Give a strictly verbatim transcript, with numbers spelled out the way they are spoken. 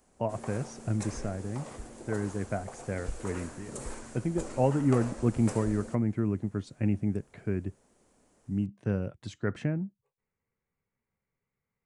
office, I'm deciding there is a fax there waiting for you. I think that all that you are looking for, you are coming through looking for anything that could meet the description.